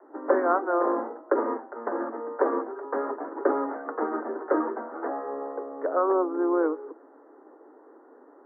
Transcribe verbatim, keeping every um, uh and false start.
thing I know. Got a lovely way with